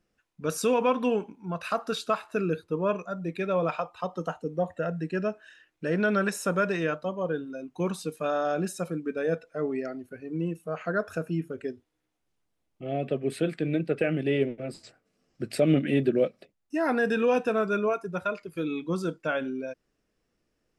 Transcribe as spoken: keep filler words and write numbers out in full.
بس هو برضو ما اتحطش تحت الاختبار قد كده، ولا حط حط تحت الضغط قد كده، لان انا لسه بادئ يعتبر ال- الكورس، فلسه في البدايات قوي يعني، فاهمني؟ فحاجات خفيفة كده. اه، طب وصلت ان انت تعمل ايه مثلا؟ بتصمم ايه دلوقتي؟ يعني دلوقتي انا دلوقتي دخلت في الجزء بتاع